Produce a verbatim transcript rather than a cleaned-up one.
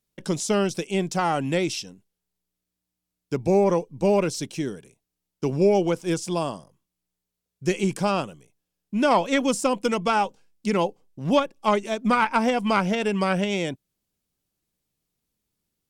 that concerns the entire nation, the border, border security, the war with Islam, the economy. No, it was something about, you know, what are my, I have my head in my hand.